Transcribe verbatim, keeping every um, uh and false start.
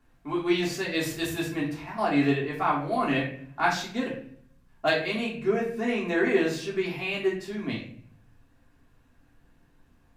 We just say it's, it's this mentality that if I want it, I should get it. Like any good thing there is should be handed to me.